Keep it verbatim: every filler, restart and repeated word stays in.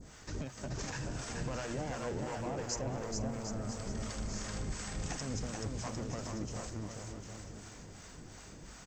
But uh, yeah, no, robotics, robotics, robotics. I think it's going to be a fucking part of the future.